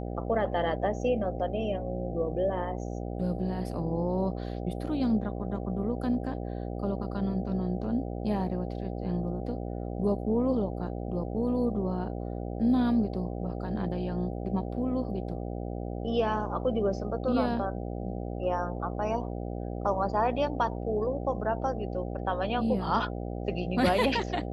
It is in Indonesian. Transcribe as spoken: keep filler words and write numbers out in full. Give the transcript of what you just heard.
Aku rata-rata sih nontonnya yang dua belas. dua belas. Oh, justru yang drakor-drakor dulu kan Kak, kalau Kakak nonton-nonton, ya rewatch-rewatch yang dulu tuh dua puluh loh Kak, dua puluh, dua puluh enam gitu, bahkan ada yang lima puluh gitu. Iya, aku juga sempet tuh Iya, nonton yang apa ya? Kalau nggak salah dia empat puluh atau berapa gitu. Pertamanya aku, iya. hah, segini banyak.